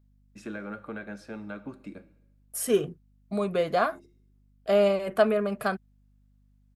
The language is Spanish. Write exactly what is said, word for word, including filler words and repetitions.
Y si la conozco, una canción acústica. Sí, muy bella. Eh, también me encanta.